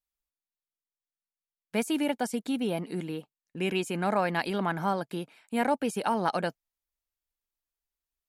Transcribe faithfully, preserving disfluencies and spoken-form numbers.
Vesi virtasi kivien yli, lirisi noroina ilman halki ja ropisi alla odot.